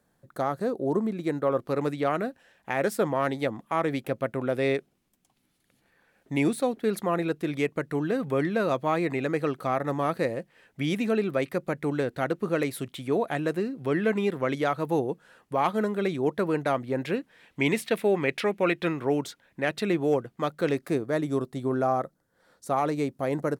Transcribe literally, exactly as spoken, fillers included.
க்காக ஒரு million dollar பெறுமதியான அரச மானியம் அறிவிக்கப்பட்டுள்ளது. நியூ சவுத் வேல்ஸ் மாநிலத்தில் ஏற்பட்டுள்ள வெள்ள அபாய நிலைமைகள் காரணமாக வீதிகளில் வைக்கப்பட்டுள்ள தடுப்புகளை சுற்றியோ அல்லது வெள்ள நீர் வழியாகவோ வாகனங்களை ஓட்ட வேண்டாம் என்று minister for metropolitan roads நெட்டலி ward மக்களுக்கு வலியுறுத்தியுள்ளார். சாலையை பயன்படுத்த